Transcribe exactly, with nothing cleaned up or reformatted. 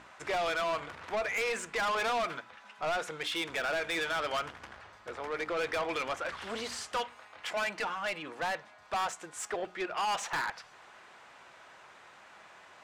going on? What is going on? Oh, that's a machine gun. I don't need another one. There's already got a golden one. Like, would you stop trying to hide, you rad bastard scorpion arsehat?